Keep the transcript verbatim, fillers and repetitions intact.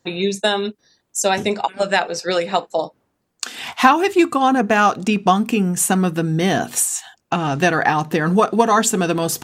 use them. So I think all of that was really helpful. How have you gone about debunking some of the myths uh, that are out there? And what, what are some of the most